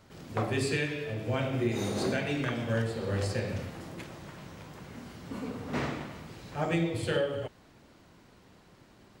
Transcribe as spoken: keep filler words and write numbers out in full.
the visit of one of the standing members of our Senate. Having observed